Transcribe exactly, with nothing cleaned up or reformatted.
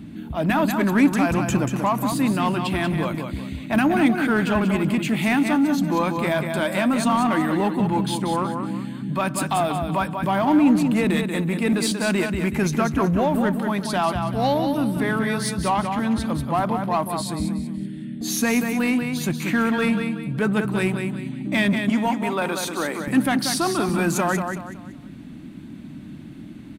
Uh, now it's been retitled to the Prophecy Knowledge Handbook. And I want to encourage all of you to get your hands on this book at uh, Amazon or your local bookstore. But uh, by, by all means get it and begin to study it, because Doctor Walvoord points out all the various doctrines of Bible prophecy safely, securely, biblically, and you won't be led astray. In fact, some of his arguments